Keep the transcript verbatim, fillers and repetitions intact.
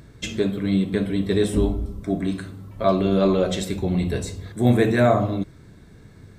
și pentru, pentru interesul public al, al acestei comunități. Vom vedea